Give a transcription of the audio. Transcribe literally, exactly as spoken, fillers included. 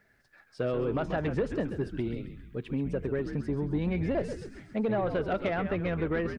So it must have existence, this being, which means that the greatest conceivable being exists. And Ganello says, okay, I'm thinking of the greatest